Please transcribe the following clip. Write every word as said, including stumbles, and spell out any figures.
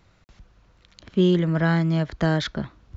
фильм ранняя пташка